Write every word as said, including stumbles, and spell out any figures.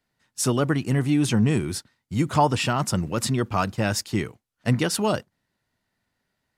Celebrity interviews or news, you call the shots on what's in your podcast queue. And guess what?